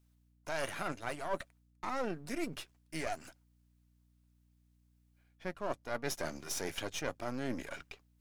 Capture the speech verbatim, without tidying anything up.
Där handlar jag aldrig igen. Hekata bestämde sig för att köpa ny mjölk.